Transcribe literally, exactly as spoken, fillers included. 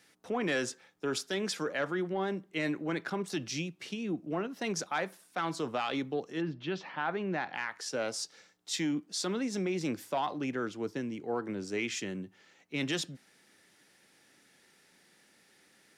Point is, there's things for everyone. And when it comes to G P, one of the things I've found so valuable is just having that access to some of these amazing thought leaders within the organization and just